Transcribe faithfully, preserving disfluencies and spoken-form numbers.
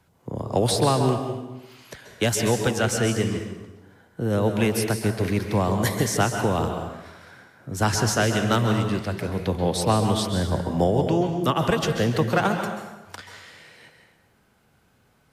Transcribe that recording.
a oslavu. Ja si opäť zase idem obliecť takéto virtuálne sako a zase sa idem nahodiť do takého toho slávnostného módu. No a prečo tentokrát?